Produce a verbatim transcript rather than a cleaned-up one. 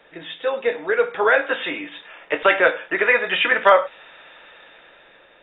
You can still get rid of parentheses. It's like a, you can think of the distributive property